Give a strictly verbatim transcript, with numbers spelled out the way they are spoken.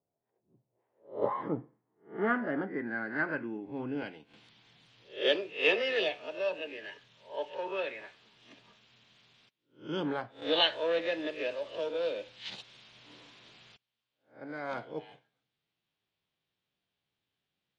งามใดมันเป็นงามกระดูกหูเนื้อนี่เห็นเห็นนี่แหละเริ่มแล้วนี่นะออกโทเบอร์นี่นะเริ่มละเวลาโอเรกอนมันเดือนออกโทเบอร์อันน่ะ